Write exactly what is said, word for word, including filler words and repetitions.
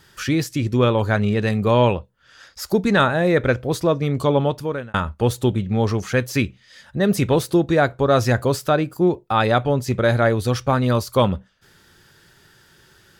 V šiestich dueloch ani jeden gól. Skupina E je pred posledným kolom otvorená, postúpiť môžu všetci. Nemci postúpia, ak porazia Kostariku a Japonci prehrajú so Španielskom.